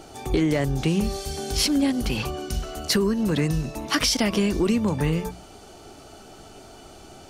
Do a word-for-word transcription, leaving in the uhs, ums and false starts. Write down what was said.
일 년 뒤, 십 년 뒤 좋은 물은 확실하게 우리 몸을